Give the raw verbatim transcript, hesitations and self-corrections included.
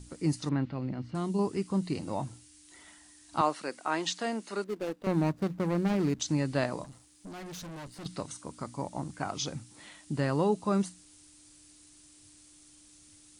instrumentalni ansambl i Continuo. Alfred Einstein tvrdi da je to Mozartovo najličnije delo, najviše mozartovsko, kako on kaže, delo u kojem